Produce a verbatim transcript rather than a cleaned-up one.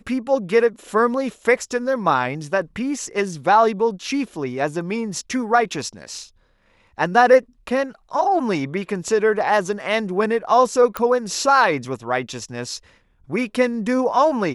people get it firmly fixed in their minds that peace is valuable chiefly as a means to righteousness, and that it can only be considered as an end when it also coincides with righteousness, we can do only